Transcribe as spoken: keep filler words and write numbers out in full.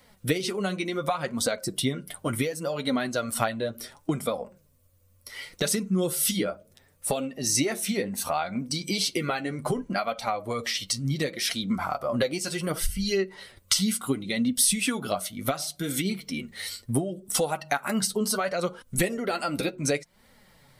Welche unangenehme Wahrheit muss er akzeptieren und wer sind eure gemeinsamen Feinde und warum? Das sind nur vier von sehr vielen Fragen, die ich in meinem Kundenavatar-Worksheet niedergeschrieben habe. Und da geht es natürlich noch viel tiefgründiger in die Psychografie. Was bewegt ihn? Wovor hat er Angst und so weiter. Also wenn du dann am dritten sechsten